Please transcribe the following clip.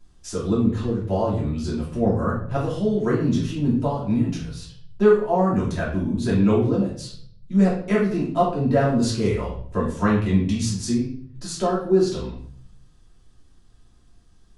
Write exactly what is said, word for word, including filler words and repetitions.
Subliminal-colored volumes in the former have the whole range of human thought and interest. There are no taboos and no limits. You have everything up and down the scale, from frank indecency to stark wisdom.